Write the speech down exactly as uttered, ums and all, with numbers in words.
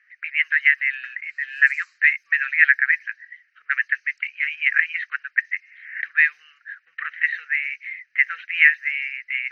viviendo ya en el, en el avión me dolía la cabeza, fundamentalmente, y ahí, ahí es cuando empecé. Tuve un, un proceso de, de dos días de, de